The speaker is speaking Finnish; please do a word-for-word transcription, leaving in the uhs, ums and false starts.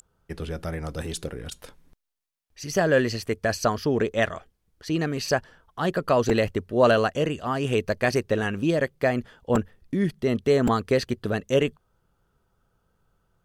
mielenkiintoisia tarinoita historiasta. Sisällöllisesti tässä on suuri ero. Siinä missä aikakausilehtipuolella eri aiheita käsitellään vierekkäin, on yhteen teemaan keskittyvän eri